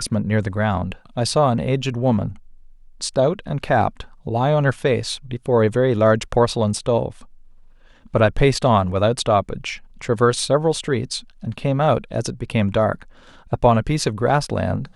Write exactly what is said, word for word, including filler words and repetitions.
embankment near the ground, I saw an aged woman, stout and capped, lie on her face before a very large porcelain stove. But I paced on without stoppage, traversed several streets, and came out, as it became dark, upon a piece of grassland